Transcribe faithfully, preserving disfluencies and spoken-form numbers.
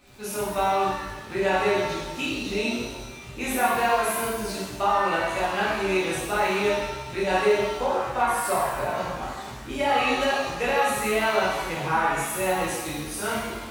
de São Paulo, Brigadeiro de Quindim, Isabela Santos de Paula, Canapieiras, Bahia, Brigadeiro com paçoca. E ainda Graziela Ferrari, Serra, Espírito Santo,